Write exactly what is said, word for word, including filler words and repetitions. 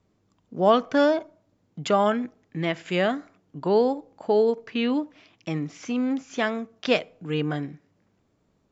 Walter John Napier Goh Koh Pui and Lim Siang Keat Raymond